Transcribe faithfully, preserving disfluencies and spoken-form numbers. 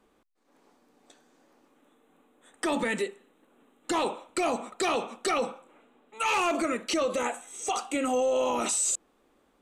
Go, Bandit! Go! Go! Go! Go! No, I'm gonna kill that fucking horse!